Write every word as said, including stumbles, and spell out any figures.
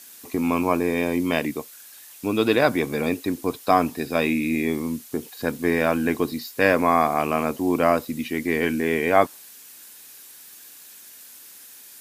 Qualche manuale in merito. Il mondo delle api è veramente importante, sai, per- serve all'ecosistema, alla natura. Si dice che le api